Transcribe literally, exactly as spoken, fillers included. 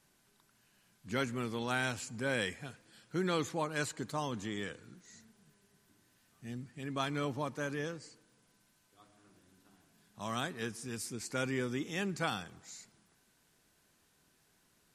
Judgment of the last day. Who knows what eschatology is? Anybody know what that is? All right, it's it's the study of the end times.